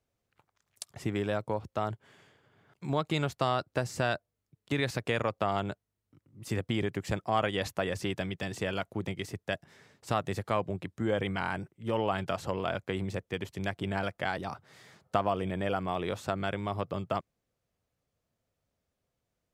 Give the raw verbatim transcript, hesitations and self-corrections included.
siviilejä kohtaan. Mua kiinnostaa tässä kirjassa kerrotaan siitä piirityksen arjesta ja siitä, miten siellä kuitenkin sitten saatiin se kaupunki pyörimään jollain tasolla, jotka ihmiset tietysti näki nälkää ja tavallinen elämä oli jossain määrin mahdotonta.